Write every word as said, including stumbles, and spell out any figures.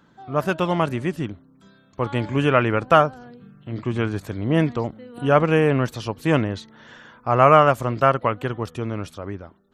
lo hace todo más difícil, porque incluye la libertad, incluye el discernimiento y abre nuestras opciones a la hora de afrontar cualquier cuestión de nuestra vida.